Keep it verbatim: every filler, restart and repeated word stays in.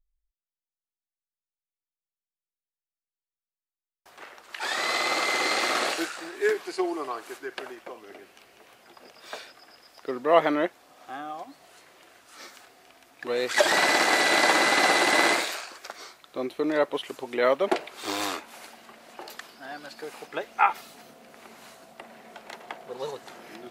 Ut i solen, Anke, slipper du lite av mögel. Går det bra, Henry? Ja. Wait. Du har inte funderat på att slå på glöden? Mm. Nej, men ska vi koppla i? Ah!